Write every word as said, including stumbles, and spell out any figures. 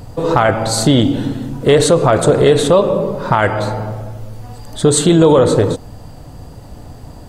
heart, C, S of heart, so S of heart, so C logo ase.